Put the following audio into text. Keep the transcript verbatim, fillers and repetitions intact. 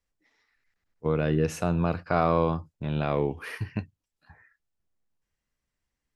Por ahí están marcados en la U.